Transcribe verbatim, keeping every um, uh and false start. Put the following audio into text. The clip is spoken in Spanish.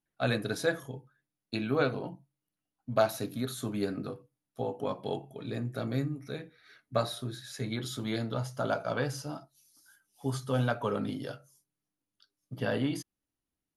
al entrecejo y luego va a seguir subiendo poco a poco, lentamente, va a su- seguir subiendo hasta la cabeza, justo en la coronilla. Y ahí